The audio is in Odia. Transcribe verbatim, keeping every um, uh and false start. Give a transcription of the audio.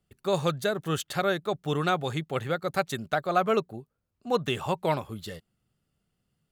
ଏକ ହଜାର ପୃଷ୍ଠାର ଏକ ପୁରୁଣା ବହି ପଢ଼ିବା କଥା ଚିନ୍ତା କଲାବେଳକୁ ମୋ ଦେହ କ'ଣ ହୋଇଯାଏ।